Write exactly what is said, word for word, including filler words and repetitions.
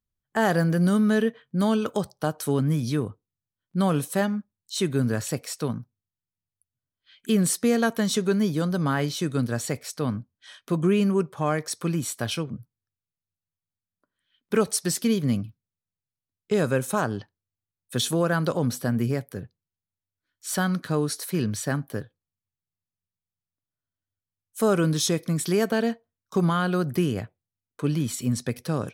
Ärendenummer noll åtta två nio noll fem tjugohundrasexton. Inspelat den tjugonionde maj tjugohundrasexton på Greenwood Parks polisstation. Brottsbeskrivning: överfall, försvårande omständigheter, Suncoast Filmcenter. Förundersökningsledare Komalo D, polisinspektör.